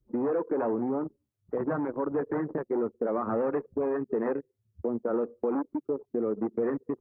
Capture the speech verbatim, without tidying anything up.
Considero que la unión es la mejor defensa que los trabajadores pueden tener contra los políticos de los diferentes